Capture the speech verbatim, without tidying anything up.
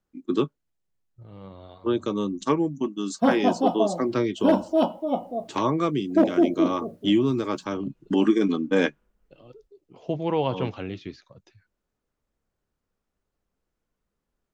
있거든. 어. 그러니까는 젊은 분들 사이에서도 상당히 좀 저항감이 있는 게 아닌가. 이유는 내가 잘 모르겠는데 호불호가 어. 좀 갈릴 수 있을 것 같아요.